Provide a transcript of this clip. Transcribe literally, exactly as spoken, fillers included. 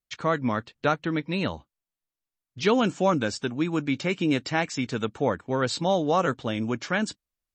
card marked Doctor McNeil. Joe informed us that we would be taking a taxi to the port where a small waterplane would transport